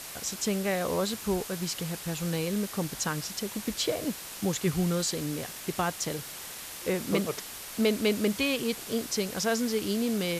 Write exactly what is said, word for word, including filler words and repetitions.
så tænker jeg også på, at vi skal have personale med kompetence til at kunne betjene måske hundrede senge mere. Det er bare et tal. Øh, men, men, men, men det er et, en ting. Og så er jeg sådan set enig med,